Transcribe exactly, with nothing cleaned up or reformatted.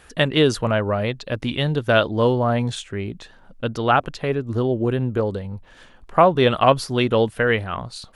and is when I write, at the end of that low-lying street, a dilapidated little wooden building, probably an obsolete old ferry house,